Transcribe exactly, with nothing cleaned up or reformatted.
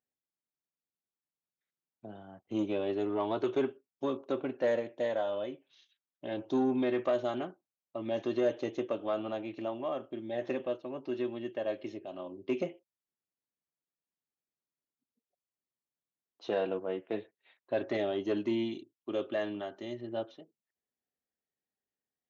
हाँ, ठीक है भाई, ज़रूर आऊँगा। तो फिर वो तो फिर तय तय रहा भाई। अ, तू मेरे पास आना और मैं तुझे अच्छे-अच्छे पकवान बना के खिलाऊँगा और फिर मैं तेरे पास आऊँगा, तुझे मुझे तैराकी सिखाना होगी, ठीक है? चलो भाई फिर करते हैं भाई, जल्दी पूरा प्लान बनाते हैं इस हिसाब से।